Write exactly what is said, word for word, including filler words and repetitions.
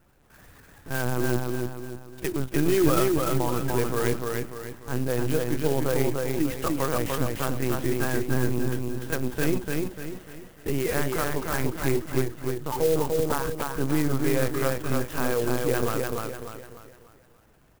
Um, it was the newer Monarch delivery, and then just before they ceased operations back in two thousand seventeen, the aircraft was painted with, with the whole of the back, the rear of the aircraft and the tail was yellow.